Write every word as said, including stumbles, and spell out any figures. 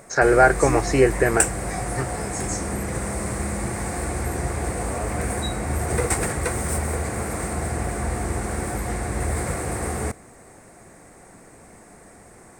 salvar como sí el tema.